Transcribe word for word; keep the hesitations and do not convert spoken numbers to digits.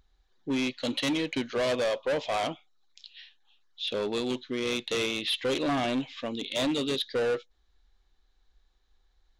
we continue to draw the profile. So we will create a straight line from the end of this curve